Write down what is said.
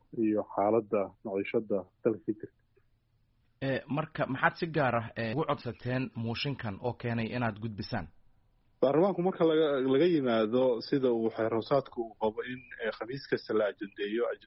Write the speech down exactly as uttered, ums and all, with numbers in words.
iyo xaaladda maciishada dalka jirta. marka maxaad si gaar ah ugu codsateen mooshinkan oo keenay inaad gudbisaan? baarlamaanku marka laga laga yimaado sida uu xeeroosaadku uu qabo in khamiis kasta la ajendeeyo